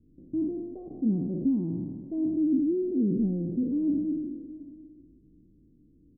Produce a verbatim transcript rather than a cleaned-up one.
In this section of the car, Sandy would usually pay the average